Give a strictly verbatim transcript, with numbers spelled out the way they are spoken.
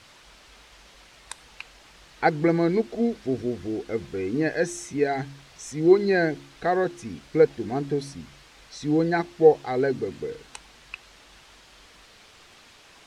Agblemenuku vovovo eve nye esia siwo nye karɔti kple tomatosi siwo nyakpɔ ale gbegbe.